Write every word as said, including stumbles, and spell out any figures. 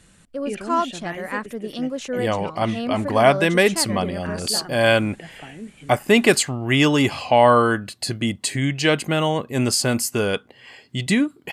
It was called cheddar after the English original. You know, I'm, I'm glad they made some money on this. And I think it's really hard to be too judgmental in the sense that you do,